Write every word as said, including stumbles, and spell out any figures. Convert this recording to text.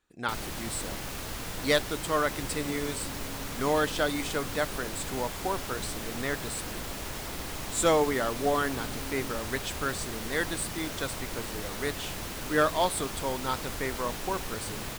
not to do so. Yet the Torah continues, nor shall you show deference to a poor person in their dispute. So we are warned not to favor a rich person in their dispute just because they are rich. We are also told not to favor a poor person